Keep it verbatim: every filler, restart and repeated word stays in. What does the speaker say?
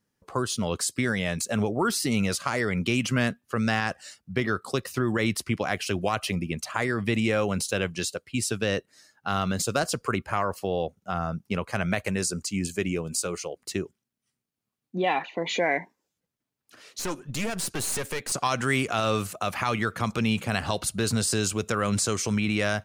personal experience. And what we're seeing is higher engagement from that, bigger click-through rates, people actually watching the entire video instead of just a piece of it. Um, and so that's a pretty powerful, um, you know, kind of mechanism to use video and social too. Yeah, for sure. So do you have specifics, Audrey, of of how your company kind of helps businesses with their own social media?